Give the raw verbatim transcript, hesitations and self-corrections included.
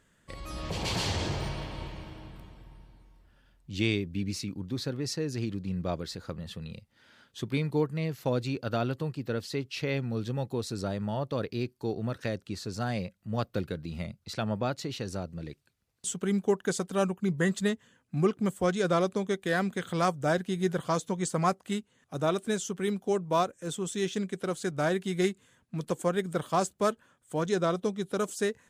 ये BBC Urdu service है। ज़हीरुद्दीन बाबर से खबरें सुनिए। सुप्रीम कोर्ट ने फौजी अदालतों की तरफ से छह मुलजमों को सजाए मौत और एक को उम्र कैद की सजाएं मुअत्तल कर दी हैं। इस्लामाबाद से शहजाद मलिक। सुप्रीम कोर्ट के सत्रह रुकनी बेंच ने मुल्क में फौजी अदालतों के क़याम के खिलाफ दायर की गई दरखास्तों की समाअत की। अदालत ने सुप्रीम कोर्ट बार एसोसिएशन की तरफ से दायर की गई मुतफर्रिक दरखास्त पर फौजी अदालतों की तरफ से